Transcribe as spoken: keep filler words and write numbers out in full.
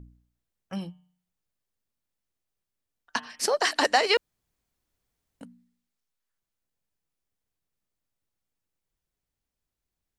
うん。あ、そうだ、あ、大丈夫。